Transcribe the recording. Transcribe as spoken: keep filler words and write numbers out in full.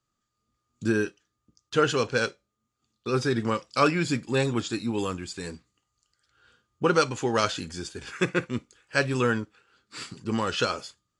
the Tarsha Pet, let's say, I'll use the language that you will understand. What about before Rashi existed? How'd you learn Gemara Shas?